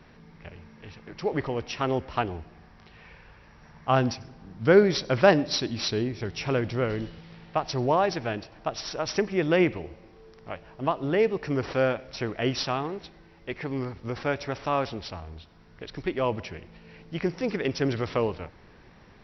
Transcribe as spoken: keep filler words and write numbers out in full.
Okay? It's, it's what we call a channel panel. And those events that you see, so cello drone, that's a WISE event. That's, that's simply a label. Right? And that label can refer to a sound. It can re refer to a thousand sounds. It's completely arbitrary. You can think of it in terms of a folder.